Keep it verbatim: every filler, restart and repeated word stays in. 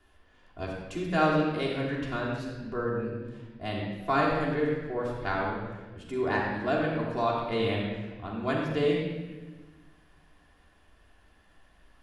of two thousand eight hundred tons burden and five hundred horsepower was due at eleven o'clock a m on Wednesday,